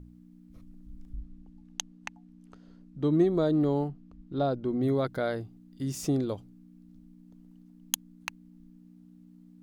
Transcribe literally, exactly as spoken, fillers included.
Domi ma nyo la domi wakai isin lo.